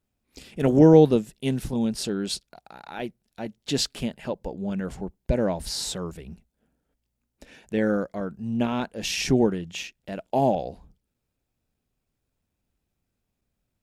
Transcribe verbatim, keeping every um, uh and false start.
In a world of influencers, I I just can't help but wonder if we're better off serving. There are not a shortage at all